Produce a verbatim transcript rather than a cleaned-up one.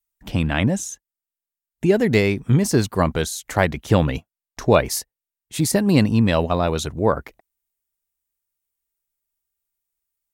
Caninus? The other day, Missus Grumpus tried to kill me. Twice. She sent me an email while I was at work